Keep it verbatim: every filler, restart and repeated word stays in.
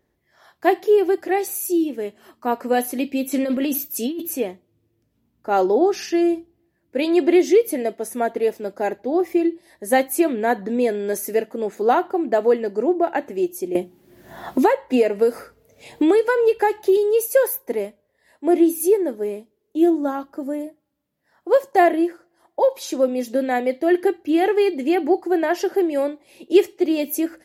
Какие вы красивые! Как вы ослепительно блестите!» Калоши, пренебрежительно посмотрев на картофель, затем надменно сверкнув лаком, довольно грубо ответили: «Во-первых, мы вам никакие не сестры, мы резиновые и лаковые. Во-вторых, общего между нами только первые две буквы наших имен. И в-третьих,